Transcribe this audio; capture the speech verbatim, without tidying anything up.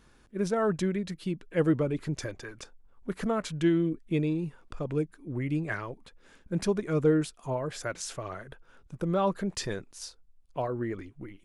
It is our duty to keep everybody contented. We cannot do any public weeding out until the others are satisfied that the malcontents are really we.